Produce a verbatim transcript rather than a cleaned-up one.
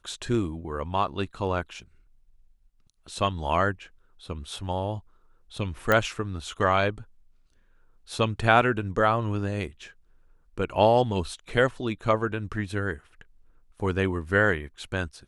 Books, too, were a motley collection, some large, some small, some fresh from the scribe, some tattered and brown with age, but all most carefully covered and preserved, for they were very expensive.